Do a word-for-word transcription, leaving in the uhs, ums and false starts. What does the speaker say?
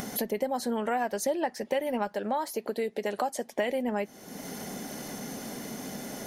otsustati tema sõnul rajada selleks, et erinevatel maastikutüüpidel katsetada erinevaid